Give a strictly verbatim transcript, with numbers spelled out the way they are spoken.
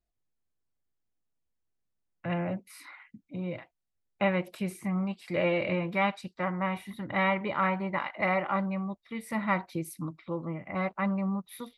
Evet. Eee, evet, kesinlikle. Eee, gerçekten ben şunu söyleyeyim, eğer bir ailede eğer anne mutluysa herkes mutlu oluyor. Eğer anne mutsuz